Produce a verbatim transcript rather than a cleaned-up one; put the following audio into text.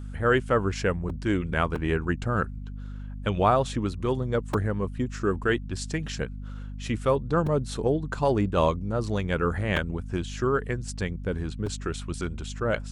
Harry Feversham would do now that he had returned, and while she was building up for him a future of great distinction, she felt Dermot's old collie dog nuzzling at her hand with his sure instinct that his mistress was in distress.